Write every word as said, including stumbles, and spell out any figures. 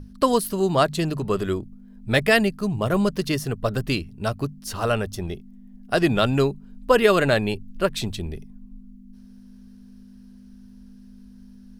కొత్త వస్తువు మార్చేందుకు బదులు మెకానిక్ మరమ్మతు చేసిన పద్ధతి నాకు చాలా నచ్చింది. అది నన్ను, పర్యావరణాన్ని రక్షించింది.